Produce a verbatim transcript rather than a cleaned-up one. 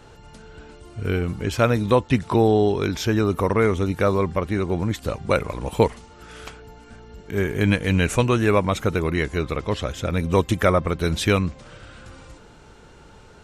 Eh, ¿Es anecdótico el sello de correos dedicado al Partido Comunista? Bueno, a lo mejor. Eh, en, en el fondo lleva más categoría que otra cosa. Es anecdótica la pretensión